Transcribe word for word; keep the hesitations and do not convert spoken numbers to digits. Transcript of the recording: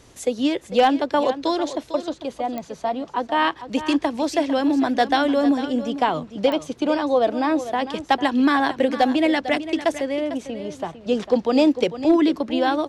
seguir llevando a cabo todos los esfuerzos que sean necesarios. Acá distintas voces lo hemos mandatado y lo hemos indicado. Debe existir una gobernanza que está plasmada, pero que también en la práctica se debe visibilizar. Y el componente público-privado